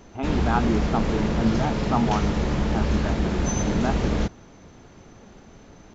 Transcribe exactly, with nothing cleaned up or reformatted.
paying the value of something unless someone has invested in it.